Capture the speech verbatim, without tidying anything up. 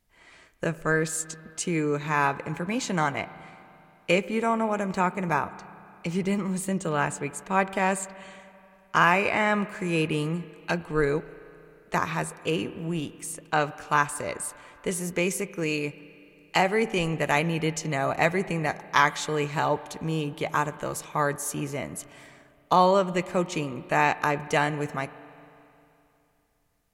The first to have information on it. If you don't know what I'm talking about, if you didn't listen to last week's podcast, I am creating a group that has eight weeks of classes. This is basically everything that I needed to know, everything that actually helped me get out of those hard seasons. All of the coaching that I've done with my